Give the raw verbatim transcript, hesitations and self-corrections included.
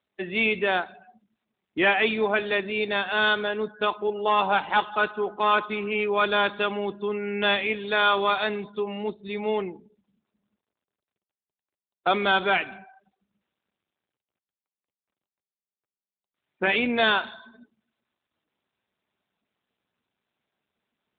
مزيدا. يا أيها الذين آمنوا اتقوا الله حق تقاته ولا تموتن إلا وأنتم مسلمون. أما بعد، فإن